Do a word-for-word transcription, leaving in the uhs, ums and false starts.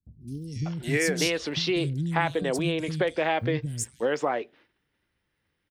Yeah. Then some shit happened that we ain't expect to happen, where it's like,